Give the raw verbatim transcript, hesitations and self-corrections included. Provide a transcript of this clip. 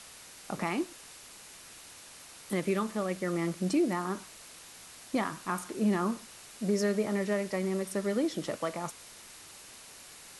Okay? And if you don't feel like your man can do that, yeah, ask, you know, these are the energetic dynamics of relationship. Like ask